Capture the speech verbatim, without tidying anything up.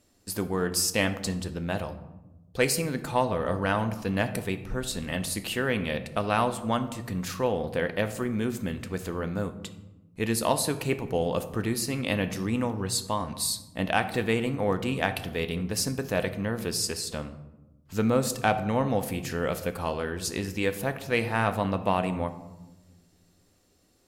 the words stamped into the metal. Placing the collar around the neck of a person and securing it allows one to control their every movement with the remote. It is also capable of producing an adrenal response and activating or deactivating the sympathetic nervous system. The most abnormal feature of the collars is the effect they have on the body more